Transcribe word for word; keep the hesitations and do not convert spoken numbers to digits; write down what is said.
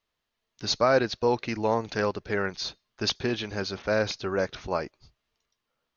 Despite its bulky, long-tailed appearance, this pigeon has a fast, direct flight.